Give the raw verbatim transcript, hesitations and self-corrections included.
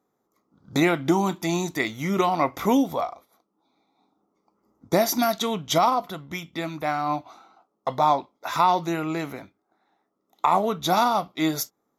they're doing things that you don't approve of. That's not your job to beat them down about how they're living. Our job is